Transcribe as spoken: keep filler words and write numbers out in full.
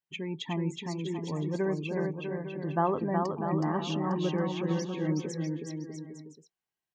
Chinese history or literature, development, and national literature during this period.